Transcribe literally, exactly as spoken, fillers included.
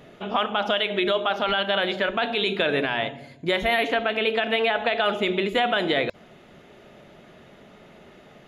Confirm password एक video password डालकर register पर क्लिक कर देना है। जैसे रजिस्टर पर क्लिक कर देंगे आपका अकाउंट सिंपली से बन जाएगा।